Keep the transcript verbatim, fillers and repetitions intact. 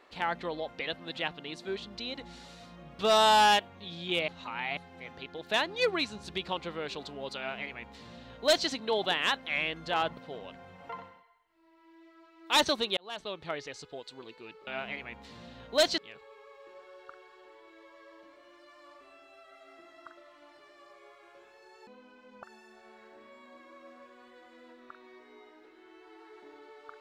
character a lot better than the Japanese version did. But, yeah, hi, and people found new reasons to be controversial towards her. Anyway, let's just ignore that and uh, report. I still think, yeah, Laszlo and Perry's support's really good. Uh, anyway, let's just... Yeah.